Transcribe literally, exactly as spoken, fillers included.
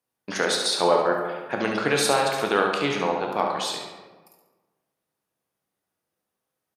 Interests, however, have been criticized for their occasional hypocrisy.